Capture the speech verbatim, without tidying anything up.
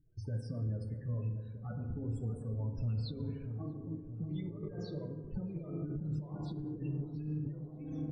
that song has become, I've been forced for it for a long time. So, um, when you wrote that song, tell me about your thoughts and was it, you know,